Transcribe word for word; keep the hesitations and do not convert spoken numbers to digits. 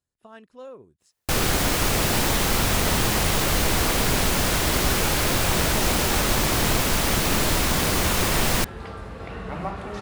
Fine clothes.